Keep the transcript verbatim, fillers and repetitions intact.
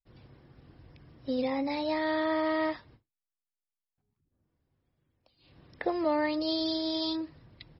일어나요. Good morning.